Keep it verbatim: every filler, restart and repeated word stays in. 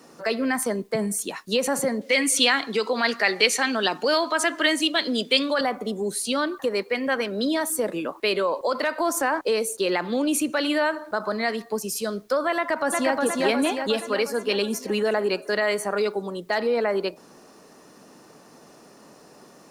Acá hay una sentencia y esa sentencia yo como alcaldesa no la puedo pasar por encima ni tengo la atribución que dependa de mí hacerlo. Pero otra cosa es que la municipalidad va a poner a disposición toda la capacidad, la capacidad que tiene y es por eso que le he instruido a la directora de Desarrollo Comunitario y a la directora